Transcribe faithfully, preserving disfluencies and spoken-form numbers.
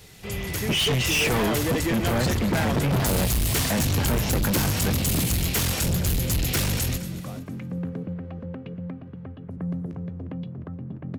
She shows interest in having her as her second husband.